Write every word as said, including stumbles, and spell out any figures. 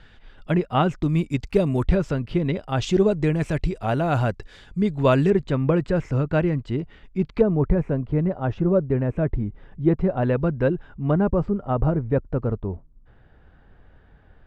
आणि आज तुम्ही इतक्या मोठ्या संख्येने आशीर्वाद देण्यासाठी आला आहात. मी ग्वाल्हेर चंबळच्या सहकाऱ्यांचे इतक्या मोठ्या संख्येने आशीर्वाद देण्यासाठी येथे आल्याबद्दल मनापासून आभार व्यक्त करतो.